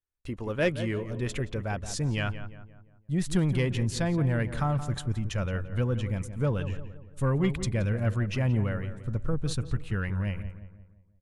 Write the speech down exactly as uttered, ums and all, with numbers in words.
People of Egyu, a district of Abyssinia, used to engage in sanguinary conflicts with each other, village against village, for a week together every January for the purpose of procuring rain.